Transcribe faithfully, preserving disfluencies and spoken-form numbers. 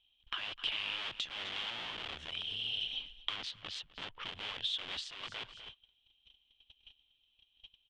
I came to warn thee. Answer the sepulchral voice of the Saga.